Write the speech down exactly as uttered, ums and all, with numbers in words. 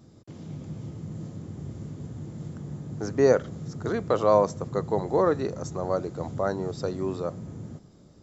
сбер скажи пожалуйста в каком городе основали компанию союза